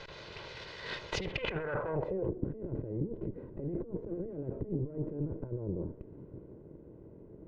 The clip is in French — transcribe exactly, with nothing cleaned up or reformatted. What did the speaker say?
Typique de la peinture pré-raphaélite, elle est conservée à la Tate Britain à Londres.